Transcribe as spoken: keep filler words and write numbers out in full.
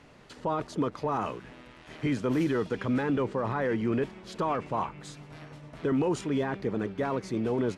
Fox McCloud. He's the leader of the Commando for Hire unit, Star Fox. They're mostly active in a galaxy known as